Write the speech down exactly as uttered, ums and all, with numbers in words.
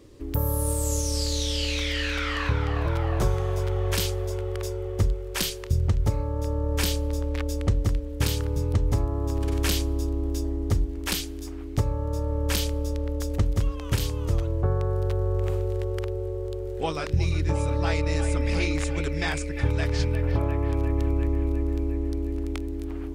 All I need is a light and some haze with a master collection.